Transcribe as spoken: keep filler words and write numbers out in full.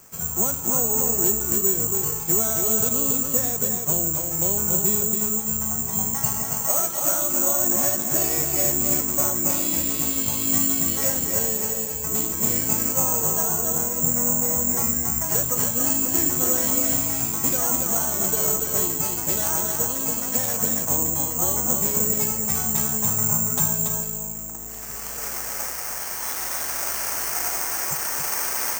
Once more, if you will, to our little cabin home on the hill. Oh, someone had taken you from me and left me here all alone. Just listen to the rain, you don't mind the pain, in our little cabin home on the hill.